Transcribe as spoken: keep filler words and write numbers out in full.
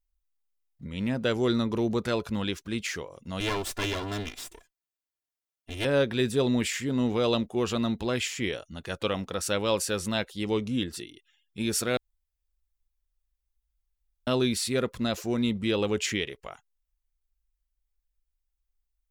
Меня довольно грубо толкнули в плечо, но я устоял на месте. Я оглядел мужчину в алом кожаном плаще, на котором красовался знак его гильдии, и сразу алый серп на фоне белого черепа.